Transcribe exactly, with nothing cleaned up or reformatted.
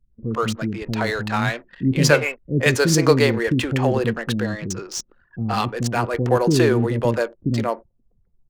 first like the entire time. You just have it's a single game where you have two totally different experiences. Um, it's not like Portal two where you both have you know